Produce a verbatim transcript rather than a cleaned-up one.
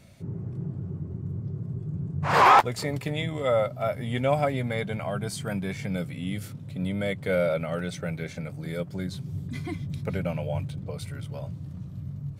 Lixian, can you, uh, uh, you know how you made an artist rendition of Eve? Can you make uh, an artist rendition of Leo, please? Put it on a wanted poster as well.